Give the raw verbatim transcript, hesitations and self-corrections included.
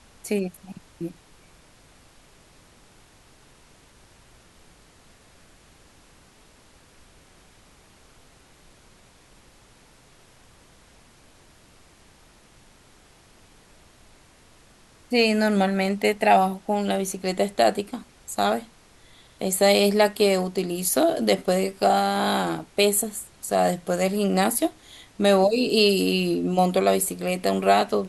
Sí, sí, sí. Sí, normalmente trabajo con la bicicleta estática, ¿sabes? Esa es la que utilizo después de cada pesas, o sea, después del gimnasio, me voy y monto la bicicleta un rato,